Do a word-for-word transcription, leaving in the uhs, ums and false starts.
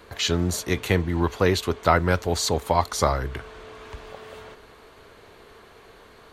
reactions, it can be replaced with dimethyl sulfoxide.